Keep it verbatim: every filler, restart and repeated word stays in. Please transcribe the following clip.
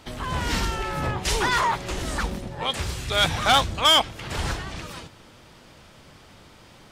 What the hell? Oh!